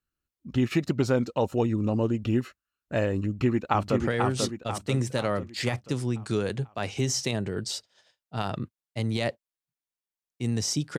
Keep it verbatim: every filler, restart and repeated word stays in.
give fifty percent of what you normally give, and you give it after give prayers after, of after, things after, that are objectively after, good after. by his standards, um, and yet in the secret